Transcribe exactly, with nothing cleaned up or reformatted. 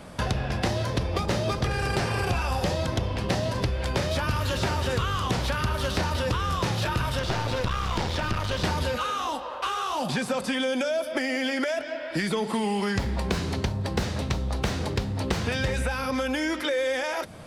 J'ai sorti le neuf millimètres, ils ont couru. Les armes nucléaires